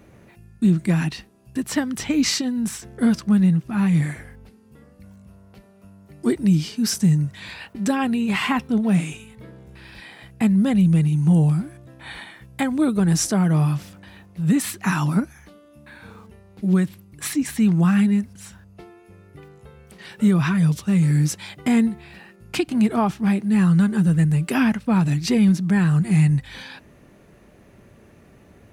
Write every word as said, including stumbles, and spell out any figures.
We've got The Temptations, Earth, Wind and Fire, Whitney Houston, Donny Hathaway, and many, many more. And we're going to start off this hour with CeCe Winans, the Ohio Players, and kicking it off right now, none other than the Godfather, James Brown, and